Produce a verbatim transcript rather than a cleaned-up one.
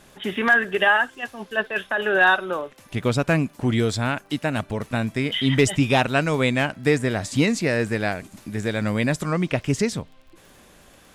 Muchísimas gracias, un placer saludarlos. Qué cosa tan curiosa y tan aportante investigar la novena desde la ciencia, desde la, desde la novena astronómica. ¿Qué es eso?